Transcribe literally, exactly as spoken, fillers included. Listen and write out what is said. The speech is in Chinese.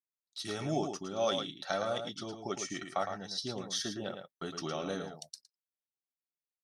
节目主要以台湾一周过去发生的新闻事件为主要内容。